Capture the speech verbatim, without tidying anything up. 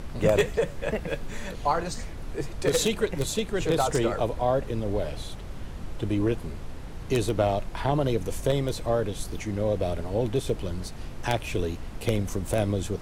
Get it. Artists. The secret, the secret history of art in the West to be written is about how many of the famous artists that you know about in all disciplines actually came from families with